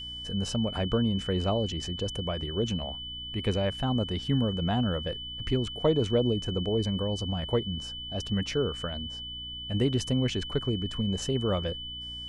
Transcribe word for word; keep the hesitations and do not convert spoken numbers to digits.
in the somewhat Hibernian phraseology suggested by the original, because I have found that the humor of the manner of it appeals quite as readily to the boys and girls of my acquaintance as to maturer friends, and they distinguish as quickly between the savor of it